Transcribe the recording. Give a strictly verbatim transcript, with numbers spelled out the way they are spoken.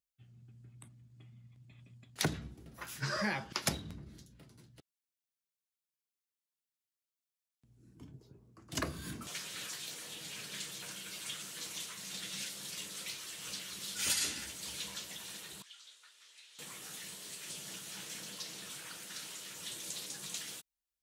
Crap.